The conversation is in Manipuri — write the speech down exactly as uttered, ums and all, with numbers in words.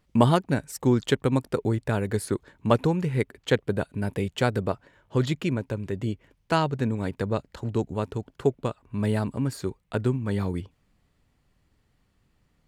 ꯃꯍꯥꯛꯅ ꯁ꯭ꯀꯨꯜ ꯆꯠꯄꯃꯛꯇ ꯑꯣꯏ ꯇꯥꯔꯒꯁꯨ ꯃꯇꯣꯝꯗ ꯍꯦꯛ ꯆꯠꯄꯗ ꯅꯥꯇꯩ ꯆꯥꯗꯕ ꯍꯧꯖꯤꯛꯀꯤ ꯃꯇꯝꯗꯗꯤ ꯇꯥꯕꯗ ꯅꯨꯡꯉꯥꯏꯇꯕ ꯊꯧꯗꯣꯛ ꯋꯥꯊꯣꯛ ꯊꯣꯛꯄ ꯃꯌꯥꯝ ꯑꯃꯁꯨ ꯑꯗꯨꯝ ꯃꯌꯥꯎꯏ꯫